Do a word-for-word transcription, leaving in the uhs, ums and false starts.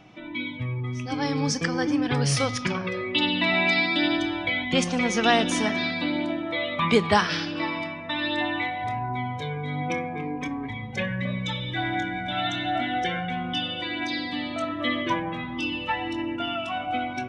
Слова и музыка Владимира Высоцкого. Песня называется «Беда».